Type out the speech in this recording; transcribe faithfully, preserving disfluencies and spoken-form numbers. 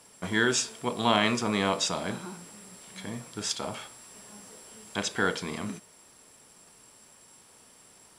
Now here's what lines on the outside. Uh-huh. Okay, this stuff. That's peritoneum.